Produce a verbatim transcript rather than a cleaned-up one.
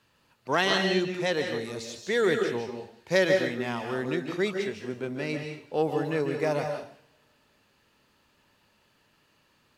Brand new pedigree, a spiritual pedigree now. We're new creatures. We've been made over new. We've got a